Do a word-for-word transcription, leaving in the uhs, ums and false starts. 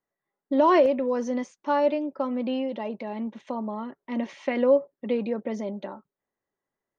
Lloyd was an aspiring comedy writer and performer, and a fellow radio presenter.